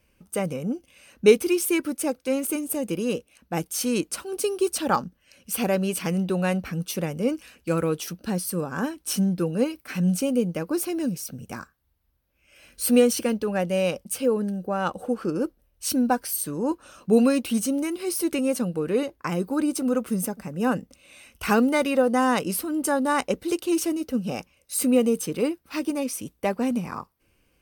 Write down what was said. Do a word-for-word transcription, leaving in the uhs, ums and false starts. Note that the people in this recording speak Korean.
자는 매트리스에 부착된 센서들이 마치 청진기처럼 사람이 자는 동안 방출하는 여러 주파수와 진동을 감지해낸다고 설명했습니다. 수면 시간 동안의 체온과 호흡, 심박수, 몸을 뒤집는 횟수 등의 정보를 알고리즘으로 분석하면 다음날 일어나 이 손전화 애플리케이션을 통해 수면의 질을 확인할 수 있다고 하네요.